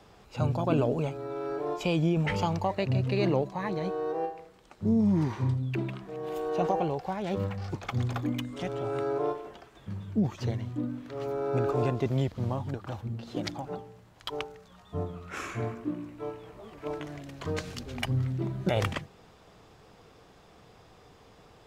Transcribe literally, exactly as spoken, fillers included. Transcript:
Sao không có cái lỗ vậy? Xe Diêm sao không có cái cái cái, cái lỗ khóa vậy? Uh. Sao không có cái lỗ khóa vậy? Chết rồi. Uh, xe này mình không danh trên nghiệp mà không được đâu. Cái xe này khó lắm. Đèn.